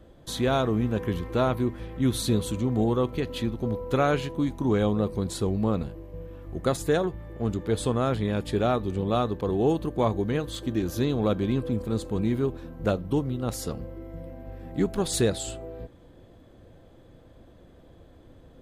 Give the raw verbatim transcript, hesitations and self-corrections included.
o inacreditável e o senso de humor ao que é tido como trágico e cruel na condição humana. O castelo, onde o personagem é atirado de um lado para o outro com argumentos que desenham um labirinto intransponível da dominação. E o processo,